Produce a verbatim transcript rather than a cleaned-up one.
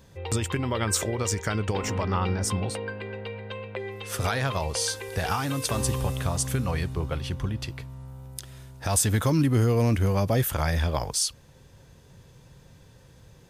Also ich bin immer ganz froh, dass ich keine deutschen Bananen essen muss. Frei heraus, der R einundzwanzig Podcast für neue bürgerliche Politik. Herzlich willkommen, liebe Hörerinnen und Hörer, bei Frei heraus.